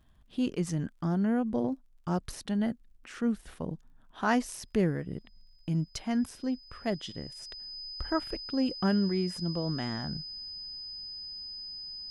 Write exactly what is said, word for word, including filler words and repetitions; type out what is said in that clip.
He is an honorable, obstinate, truthful, high-spirited, intensely prejudiced, perfectly unreasonable man.